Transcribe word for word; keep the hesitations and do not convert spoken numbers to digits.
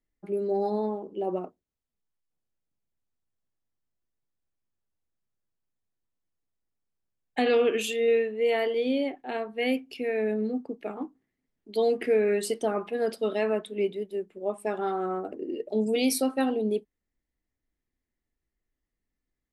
Simplement là-bas. Alors, je vais aller avec euh, mon copain. Donc, euh, c'était un peu notre rêve à tous les deux de pouvoir faire un... On voulait soit faire le Népal